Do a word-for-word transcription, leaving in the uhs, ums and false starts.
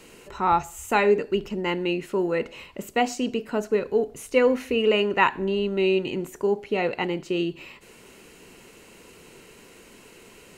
past so that we can then move forward, especially because we're all still feeling that new moon in Scorpio energy.